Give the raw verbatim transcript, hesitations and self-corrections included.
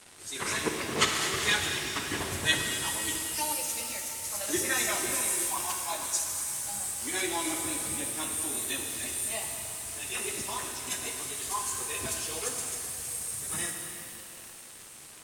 See what I'm saying? Yeah. There, now what we do. How long has he been here? We've been out here, we don't even want our private. We're not even long enough to get kind of full of deal, okay? Yeah. And again, get his arms. Get his arms. Put that on the shoulder. Get my hand.